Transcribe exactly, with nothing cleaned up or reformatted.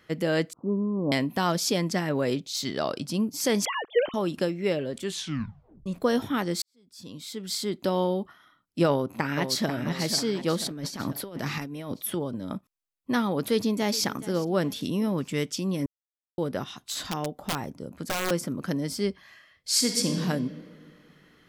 觉得今年到现在为止哦，已经剩下最后一个月了，就是你规划的事情是不是都有达成，还是有什么想做的还没有做呢？那我最近在想这个问题，因为我觉得今年过得超快的，不知道为什么，可能是事情很